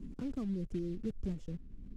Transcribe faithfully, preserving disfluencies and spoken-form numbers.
and come with you with pleasure.